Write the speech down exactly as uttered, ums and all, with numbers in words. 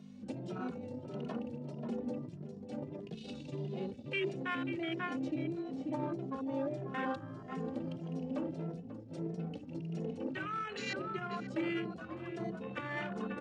Darling, don't you know